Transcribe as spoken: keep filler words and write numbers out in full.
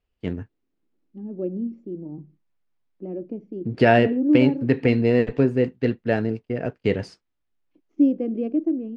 ¿Quién más? Ah, buenísimo. Claro que sí. Ya Y hay un depe- lugar, depende después del del plan el que adquieras. sí, tendría que también